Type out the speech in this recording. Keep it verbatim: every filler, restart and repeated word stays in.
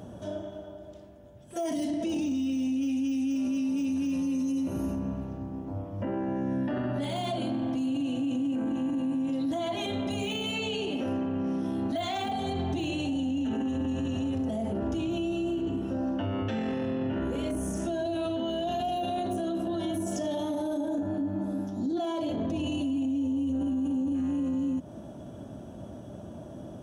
Let it be. Let it be. Let it be. Let it be. Let it be. Whisper words of wisdom. Let it be.